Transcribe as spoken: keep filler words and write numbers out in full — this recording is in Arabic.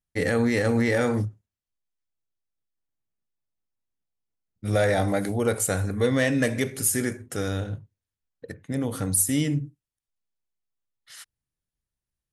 أوي أوي أوي. لا يا عم أجيبهولك سهل، بما إنك جبت سيرة آه، اتنين وخمسين.